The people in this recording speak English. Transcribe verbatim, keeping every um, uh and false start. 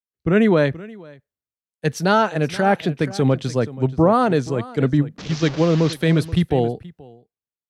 But anyway, but anyway, it's not an it's attraction not an thing attraction so much as like so much LeBron, like LeBron is like going to be, like, he's like one of the most famous people